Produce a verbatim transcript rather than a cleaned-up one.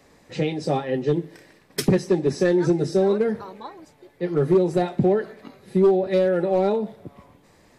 chainsaw engine. The piston descends in the cylinder. It reveals that port. Fuel, air, and oil